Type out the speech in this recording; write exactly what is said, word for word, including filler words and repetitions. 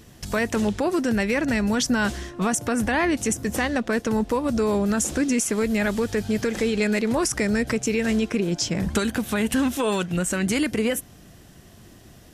По этому поводу, наверное, можно вас поздравить. И специально по этому поводу у нас в студии сегодня работает не только Елена Римовская, но и Катерина Некречия. Только по этому поводу, на самом деле. Привет.